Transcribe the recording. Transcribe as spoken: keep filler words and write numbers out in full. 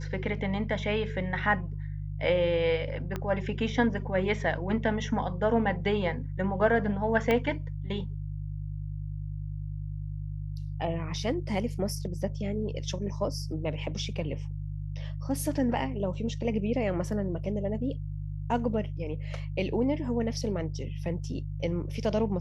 فكرة ان انت شايف ان حد بكواليفيكيشنز كويسة وانت مش مقدره ماديا لمجرد ان هو ساكت، ليه؟ آه عشان تهالي في مصر بالذات يعني الشغل الخاص ما بيحبوش يكلفوا، خاصة بقى لو في مشكلة كبيرة. يعني مثلا المكان اللي انا فيه اكبر، يعني الاونر هو نفس المانجر، فانتي في تضارب